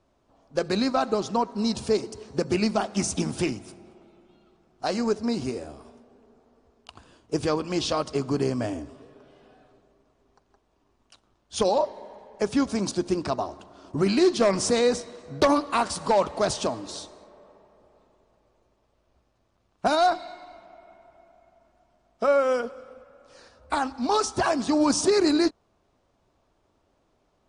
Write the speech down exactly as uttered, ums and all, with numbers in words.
The believer does not need faith. The believer is in faith. Are you with me here? If you're with me, shout a good amen. So, a few things to think about. Religion says, don't ask God questions. Huh? Uh, and most times you will see religion